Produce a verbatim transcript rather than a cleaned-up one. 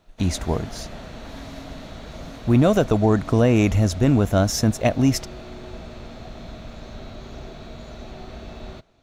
eastwards. We know that the word glade has been with us since at least